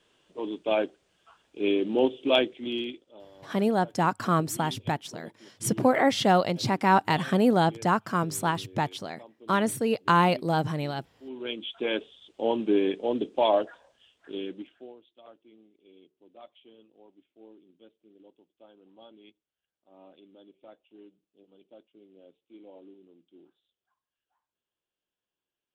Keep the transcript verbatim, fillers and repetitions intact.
prototype. Uh, most likely... Uh, honeylove.com slash Bachelor. Support our show and check out at honeylove.com slash Bachelor. Honestly, I love Honeylove. Full range tests on the on the part uh, before starting uh, production or before investing a lot of time and money uh, in manufactured, uh, manufacturing uh, steel or aluminum tools.